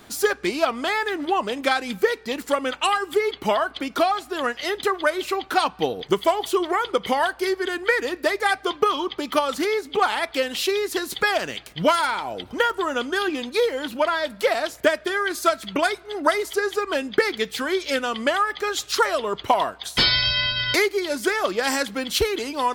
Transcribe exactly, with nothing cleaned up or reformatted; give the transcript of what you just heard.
Sippy, a man and woman got evicted from an R V park because they're an interracial couple. The folks who run the park even admitted they got the boot because he's black and she's Hispanic. Wow! Never in a million years would I have guessed that there is such blatant racism and bigotry in America's trailer parks. Iggy Azalea has been cheating on